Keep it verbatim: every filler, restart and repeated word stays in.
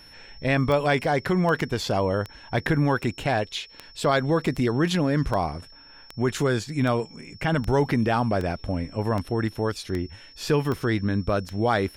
And but like I couldn't work at the Cellar, I couldn't work at Catch, so I'd work at the original Improv, which was, you know, kind of broken down by that point over on forty-fourth Street. Silver Friedman, Bud's wife,